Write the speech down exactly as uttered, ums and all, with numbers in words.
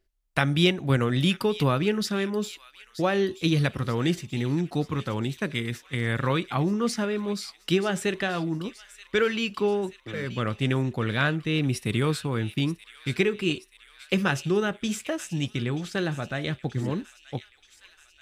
También, bueno, Liko todavía no sabemos cuál, ella es la protagonista y tiene un coprotagonista que es eh, Roy. Aún no sabemos qué va a hacer cada uno, pero Liko, eh, bueno, tiene un colgante misterioso, en fin, que creo que, es más, no da pistas ni que le gustan las batallas Pokémon, o